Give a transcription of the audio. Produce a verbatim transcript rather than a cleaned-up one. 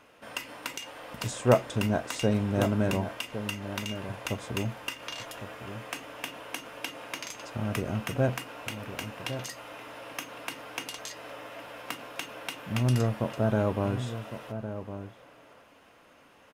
disrupting that seam there in the middle, seam there in the middle, if possible. If possible. Tidy it up a bit. Tidy it up a bit. I wonder if I've got bad elbows. I wonder if I've got bad elbows.